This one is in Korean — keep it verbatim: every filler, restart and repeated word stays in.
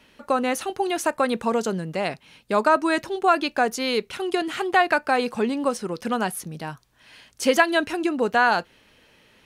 건의 성폭력 사건이 벌어졌는데 여가부에 통보하기까지 평균 한 달 가까이 걸린 것으로 드러났습니다. 재작년 평균보다